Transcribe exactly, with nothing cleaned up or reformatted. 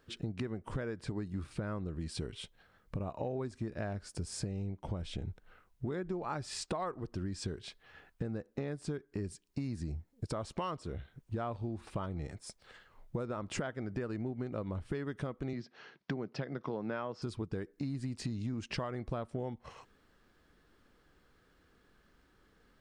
and giving credit to where you found the research. But I always get asked the same question. Where do I start with the research? And the answer is easy. It's our sponsor, Yahoo Finance. Whether I'm tracking the daily movement of my favorite companies, doing technical analysis with their easy-to-use charting platform,